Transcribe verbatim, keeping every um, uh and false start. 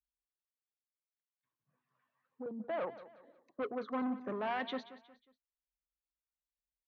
When built, it was one of the largest